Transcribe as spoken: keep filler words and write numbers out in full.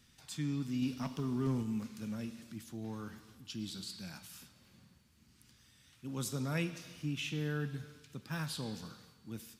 to the upper room the night before Jesus' death. It was the night he shared the Passover with